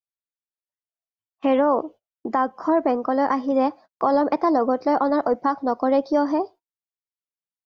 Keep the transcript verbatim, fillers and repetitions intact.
হেৰ', ডাকঘৰ বেংকলৈ আহিলে কলম এটা লগত লৈ অনাৰ অভ্যাস নকৰে কিয় হে?